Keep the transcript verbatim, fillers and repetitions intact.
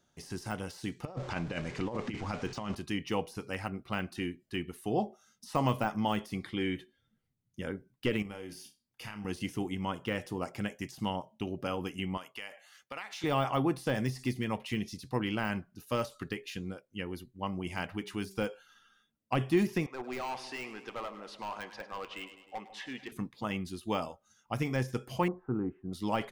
has had a superb pandemic. A lot of people had the time to do jobs that they hadn't planned to do before. Some of that might include, you know, getting those cameras you thought you might get, or that connected smart doorbell that you might get. But actually, I, I would say, and this gives me an opportunity to probably land the first prediction that, you know, was one we had, which was that I do think that we are seeing the development of smart home technology on two different planes as well. I think there's the point solutions like